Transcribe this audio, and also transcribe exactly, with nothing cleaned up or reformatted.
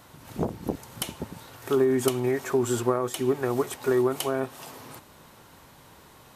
blues on neutrals as well, so you wouldn't know which blue went where.